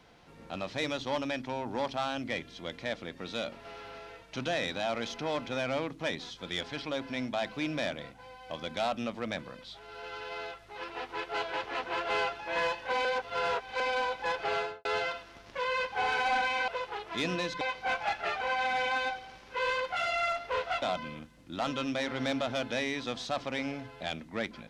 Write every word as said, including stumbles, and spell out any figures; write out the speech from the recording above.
and the famous ornamental wrought iron gates were carefully preserved. Today, they are restored to their old place for the official opening by Queen Mary of the Garden of Remembrance. In this garden, London may remember her days of suffering and greatness.